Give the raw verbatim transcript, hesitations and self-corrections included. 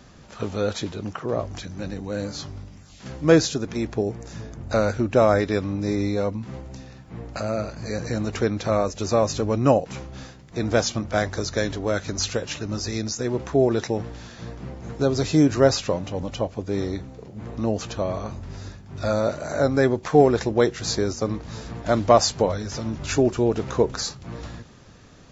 perverted and corrupt in many ways. Most of the people uh, who died in the um, uh, in the Twin Towers disaster were not investment bankers going to work in stretch limousines. They were poor little... There was a huge restaurant on the top of the North Tower, uh, and they were poor little waitresses and, and busboys and short-order cooks.